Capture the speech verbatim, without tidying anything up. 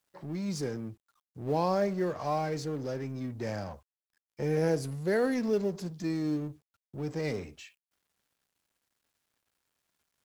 reason why your eyes are letting you down. And it has very little to do with age.